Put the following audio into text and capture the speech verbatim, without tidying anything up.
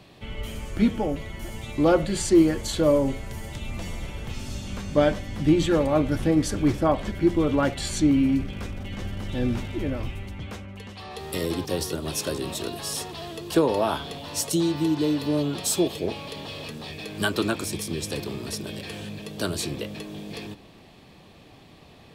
People love to see it, so, but these are a lot of the things that we thought that people would like to see, and, you know. ギタリストの松川淳一郎です。今日はスティービー・レイブン奏法、なんとなく説明したいと思いますので、楽しんで。